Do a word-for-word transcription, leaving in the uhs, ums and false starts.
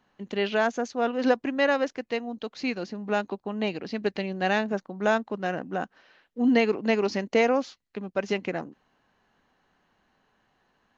entre razas o algo. Es la primera vez que tengo un tuxedo, o sea, un blanco con negro. Siempre he tenido naranjas con blanco, nara- bla- un negro, negros enteros que me parecían que eran